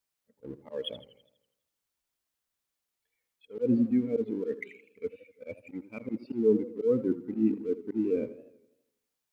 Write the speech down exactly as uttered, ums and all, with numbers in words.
when the power's out. So what does it do? How does it work? If, if you haven't seen one before, they're pretty, they're pretty uh,